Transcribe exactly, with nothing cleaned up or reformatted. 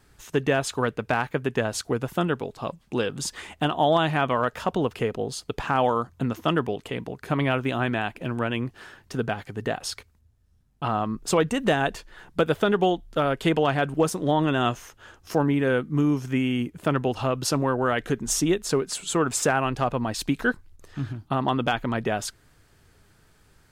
the desk or at the back of the desk where the Thunderbolt hub lives, and all I have are a couple of cables, the power and the Thunderbolt cable, coming out of the iMac and running to the back of the desk. Um, so I did that, but the Thunderbolt uh, cable I had wasn't long enough for me to move the Thunderbolt hub somewhere where I couldn't see it, so it's sort of sat on top of my speaker mm-hmm. um, on the back of my desk.